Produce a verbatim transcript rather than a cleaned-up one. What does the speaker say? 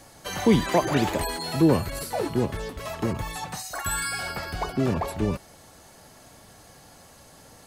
ほい、あ、出てきた。ドーナツ、ドーナツ、ドーナツ、ドーナツ、ドーナツ。